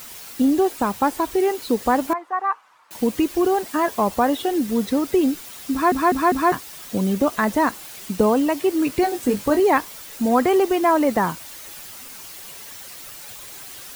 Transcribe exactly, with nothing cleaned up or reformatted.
ᱤᱧ ᱫᱚ ᱥᱟᱯᱷᱟᱥᱟᱯᱷᱤ ᱨᱮᱱ ᱥᱩᱯᱟᱨᱵᱷᱟᱭᱡᱟᱨᱟᱜ ᱠᱷᱩᱛᱤᱯᱩᱨᱩᱱ ᱟᱨ ᱚᱯᱟᱨᱮᱥᱚᱱ ᱵᱩᱡᱷᱟᱹᱣ ᱛᱤᱧ ᱵᱷᱟᱲ ᱵᱷᱟᱲ ᱵᱷᱟᱲ ᱵᱷᱟᱲ ᱩᱱᱤ ᱫᱚ ᱟᱡᱟᱜ ᱫᱚᱞ ᱞᱟᱹᱜᱤᱫ ᱢᱤᱫᱴᱟᱝ ᱥᱤᱨᱯᱟᱹ ᱨᱮᱭᱟᱜ ᱢᱚᱰᱮᱞᱮ ᱵᱮᱱᱟᱣ ᱞᱮᱫᱟ ᱾